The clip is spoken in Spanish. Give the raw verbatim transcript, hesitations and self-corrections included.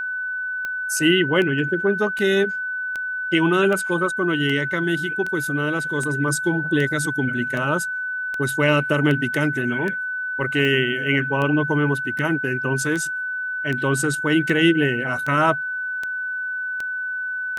Sí, bueno, yo te cuento que, que una de las cosas cuando llegué acá a México, pues una de las cosas más complejas o complicadas, pues fue adaptarme al picante, ¿no? Porque en Ecuador no comemos picante, entonces, entonces fue increíble. Ajá,